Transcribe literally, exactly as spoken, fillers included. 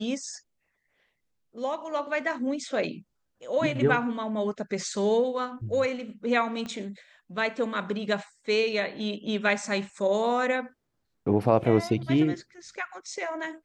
logo, logo vai dar ruim isso aí. Ou E ele vai deu. arrumar uma outra pessoa, ou ele realmente vai ter uma briga feia e, e vai sair fora. Eu vou falar pra você É mais ou que menos isso que aconteceu, né?